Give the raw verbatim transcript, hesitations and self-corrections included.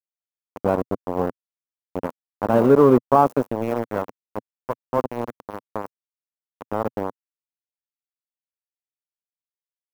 gotta get to work. You know? And I literally processing the energy of it.